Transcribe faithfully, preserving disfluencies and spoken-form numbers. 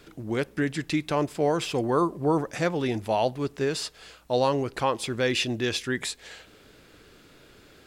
with Bridger Teton Forest. So we're we're heavily involved with this, along with conservation districts.